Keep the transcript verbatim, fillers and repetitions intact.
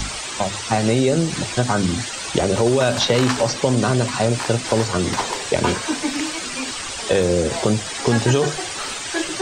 حاليا مختلف عني، يعني هو شايف اصلا ان انا الحياه مختلف خالص عني. يعني آه كنت كنت شفت